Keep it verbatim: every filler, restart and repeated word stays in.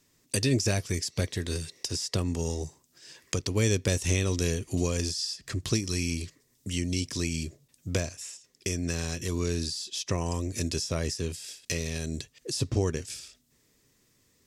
I didn't exactly expect her to, to stumble, but the way that Beth handled it was completely uniquely Beth, in that it was strong and decisive and supportive.